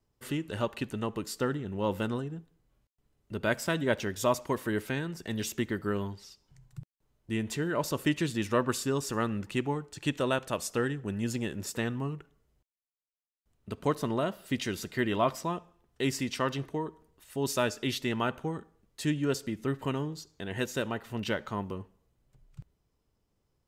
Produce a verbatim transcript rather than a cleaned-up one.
feet that help keep the notebook sturdy and well ventilated. The backside, you got your exhaust port for your fans and your speaker grills. The interior also features these rubber seals surrounding the keyboard to keep the laptop sturdy when using it in stand mode. The ports on the left feature a security lock slot, A C charging port, full-size H D M I port, two U S B three point ohs, and a headset microphone jack combo.